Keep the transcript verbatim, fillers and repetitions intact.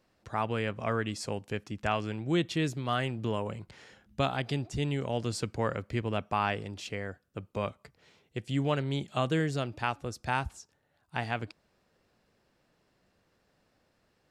probably have already sold fifty thousand, which is mind-blowing. But I continue all the support of people that buy and share the book. If you want to meet others on Pathless Paths, I have a